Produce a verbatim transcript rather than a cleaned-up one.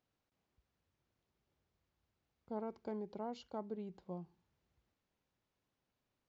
короткометражка бритва